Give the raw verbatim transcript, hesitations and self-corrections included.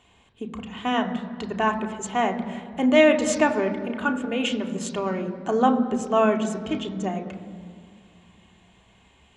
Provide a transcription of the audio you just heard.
He put a hand to the back of his head, and there discovered, in confirmation of the story, a lump as large as a pigeon's egg.